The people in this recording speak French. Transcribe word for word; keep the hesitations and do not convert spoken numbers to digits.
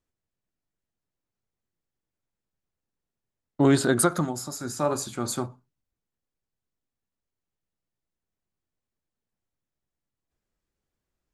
Oui, c'est exactement ça, c'est ça la situation.